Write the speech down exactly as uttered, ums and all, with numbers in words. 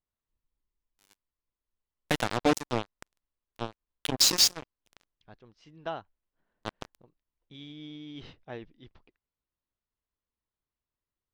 아니, 아버지도 어, 좀 치시는. 아, 좀 친다. 그럼 이, 아니, 이 포켓,